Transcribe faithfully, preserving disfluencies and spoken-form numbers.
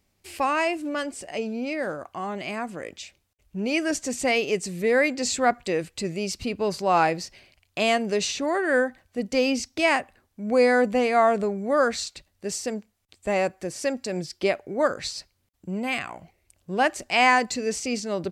five months a year on average. Needless to say, it's very disruptive to these people's lives, and the shorter the days get where they are the worst, the sim- that the symptoms get worse. Now, let's add to the seasonal